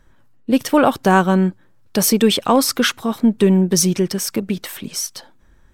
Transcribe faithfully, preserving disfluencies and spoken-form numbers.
liegt wohl auch daran, dass sie durch ausgesprochen dünn besiedeltes Gebiet fließt.